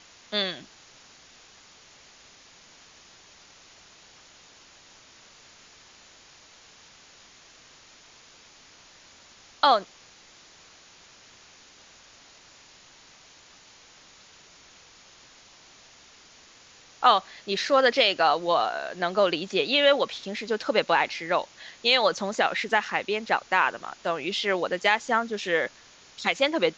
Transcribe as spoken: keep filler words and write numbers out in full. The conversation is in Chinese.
嗯。哦。哦，你说的这个我能够理解，因为我平时就特别不爱吃肉，因为我从小是在海边长大的嘛，等于是我的家乡就是海鲜特别